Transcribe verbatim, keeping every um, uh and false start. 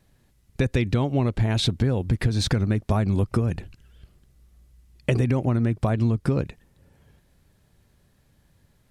that they don't want to pass a bill because it's going to make Biden look good. And they don't want to make Biden look good.